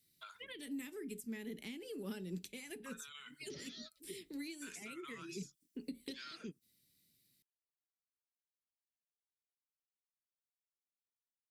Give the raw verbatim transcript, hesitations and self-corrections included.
Canada never gets mad at anyone, and Canada's really, really That's angry. So nice. Yeah.